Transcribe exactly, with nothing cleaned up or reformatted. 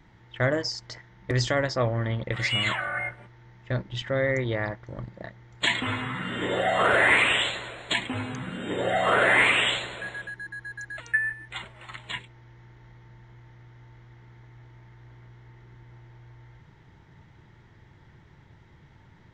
Stardust? If it's Stardust, I'll warning. If it's not. Jump Destroyer? Yeah, I have to warn that.